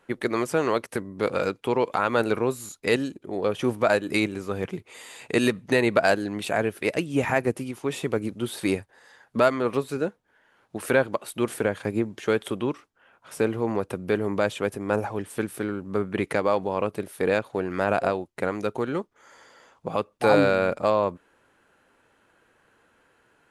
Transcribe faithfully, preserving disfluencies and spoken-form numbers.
اكتب كده مثلا واكتب آه، طرق عمل الرز ال واشوف بقى الايه اللي ظاهر لي، اللبناني بقى اللي مش عارف ايه، اي حاجه تيجي في وشي بجيب دوس فيها. بعمل الرز ده. وفراخ بقى، صدور فراخ، هجيب شويه صدور، اغسلهم واتبلهم بقى شويه الملح والفلفل والبابريكا بقى وبهارات الفراخ والمرقه والكلام ده كله. واحط اه معلم. آه،